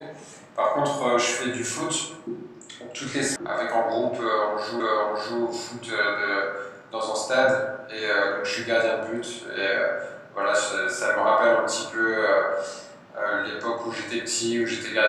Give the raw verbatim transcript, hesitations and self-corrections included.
Par contre, euh, je fais du foot. Toutes les avec en groupe, euh, on, joue, euh, on joue au foot euh, de, dans un stade et euh, donc je suis gardien de but. Et euh, voilà, ça, ça me rappelle un petit peu euh, euh, l'époque où j'étais petit, où j'étais gardien.